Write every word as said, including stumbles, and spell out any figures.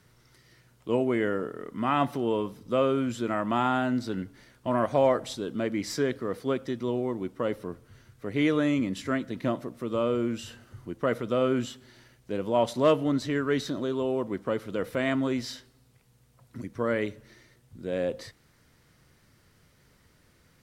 Lord, we are mindful of those in our minds and on our hearts that may be sick or afflicted, Lord. We pray for, for healing and strength and comfort for those. We pray for those that have lost loved ones here recently, Lord. We pray for their families. We pray that